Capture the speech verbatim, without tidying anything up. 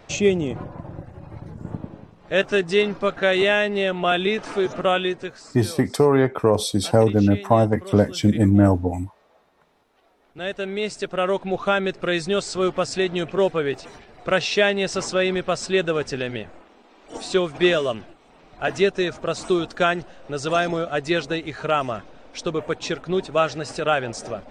Это день покаяния, молитвы и пролитых слез. His Victoria Cross is held in a private collection in Melbourne. На этом месте пророк Мухаммед произнес свою последнюю проповедь, прощание со своими последователями. Все в белом, одетые в простую ткань, называемую одеждой ихрама, чтобы подчеркнуть важность равенства.